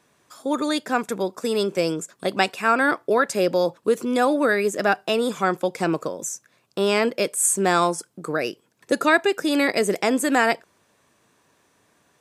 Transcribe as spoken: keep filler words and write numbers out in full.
totally comfortable cleaning things like my counter or table with no worries about any harmful chemicals. And it smells great. The carpet cleaner is an enzymatic